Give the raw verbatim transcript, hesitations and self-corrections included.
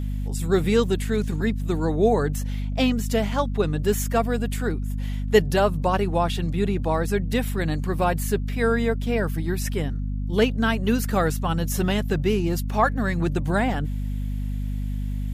Reveal the Truth, Reap the Rewards aims to help women discover the truth that Dove body wash and beauty bars are different and provide superior care for your skin. Late night news correspondent Samantha Bee is partnering with the brand